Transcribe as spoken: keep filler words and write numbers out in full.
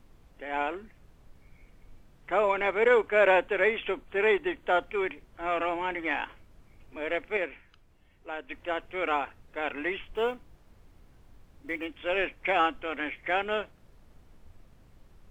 Tal. Ca un evreu care a trăit sub trei dictaturi în România. Mă refer la dictatura carlistă, bineînțeles cea antonescană,